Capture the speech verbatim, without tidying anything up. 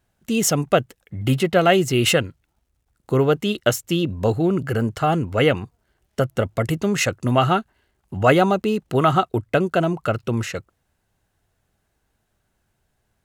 ती सम्पत् डिजिटलैसेशन् कुर्वती अस्ति बहून् ग्रन्थान् वयं तत्र पठितुं शक्नुमः वयमपि पुनः उट्टङ्कनं कर्तुं शक्